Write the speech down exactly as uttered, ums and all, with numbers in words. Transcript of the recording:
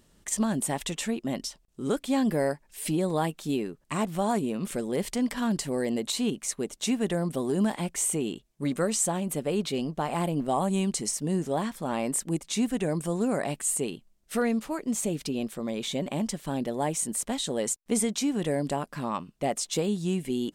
Six months after treatment. Look younger, feel like you. Add volume for lift and contour in the cheeks with Juvederm Voluma X C. Reverse signs of aging by adding volume to smooth laugh lines with Juvederm Volure X C. For important safety information and to find a licensed specialist, visit Juvederm dot com. That's J U V